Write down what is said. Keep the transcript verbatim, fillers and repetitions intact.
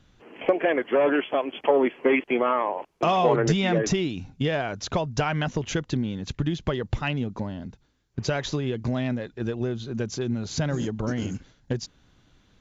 some kind of drug or something totally spaced him out. Oh, D M T. Yeah, it's called dimethyltryptamine. It's produced by your pineal gland. It's actually a gland that that lives that's in the center of your brain. It's